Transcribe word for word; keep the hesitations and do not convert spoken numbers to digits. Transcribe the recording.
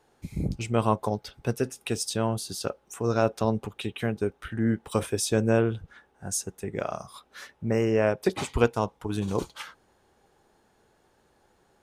Je me rends compte. Petite question, c'est ça. Faudrait attendre pour quelqu'un de plus professionnel à cet égard. Mais euh, peut-être que je pourrais t'en poser une autre.